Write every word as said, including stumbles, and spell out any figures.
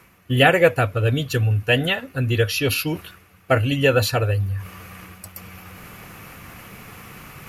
Llarga etapa de mitja muntanya en direcció sud per l'illa de Sardenya.